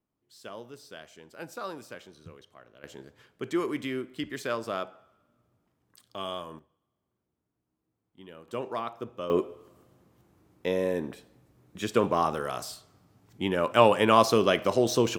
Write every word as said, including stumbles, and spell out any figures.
sell the sessions, and selling the sessions is always part of that, I shouldn't say, but do what we do, keep your sales up. Um, you know, don't rock the boat, and just don't bother us, you know? Oh, and also like the whole social